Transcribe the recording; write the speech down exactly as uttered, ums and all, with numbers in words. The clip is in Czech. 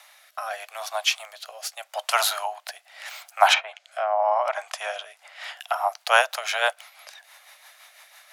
A jednoznačně mi to vlastně potvrzují ty naši jo, rentiéři. A to je to, že